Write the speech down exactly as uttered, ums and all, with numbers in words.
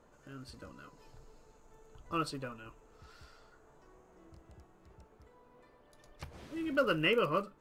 I honestly don't know. Honestly don't know. You can build a neighborhood.